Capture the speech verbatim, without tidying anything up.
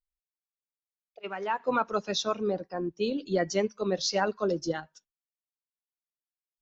Treballà com a professor mercantil i agent comercial col·legiat.